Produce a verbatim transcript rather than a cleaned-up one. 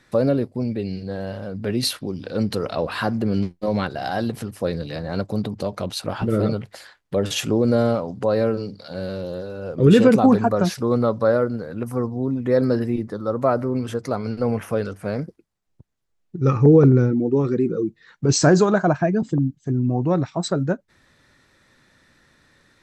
فاينل يكون بين آه، باريس والانتر او حد منهم على الاقل في الفاينل. يعني انا كنت متوقع بصراحة لا لا. الفاينل برشلونة وبايرن. آه، او مش هيطلع ليفربول بين حتى. برشلونة بايرن ليفربول ريال مدريد، الاربعة دول مش هيطلع منهم الفاينل، فاهم؟ لا هو الموضوع غريب قوي. بس عايز اقول لك على حاجه في ال- في الموضوع اللي حصل ده.